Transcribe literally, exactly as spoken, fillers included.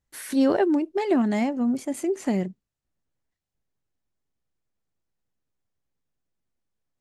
Frio é muito melhor, né? Vamos ser sinceros.